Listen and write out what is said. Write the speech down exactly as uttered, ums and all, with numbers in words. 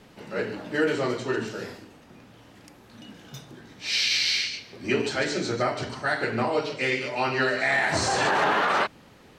Right? Here it is on the Twitter screen. Shh! Neil Tyson's about to crack a knowledge egg on your ass.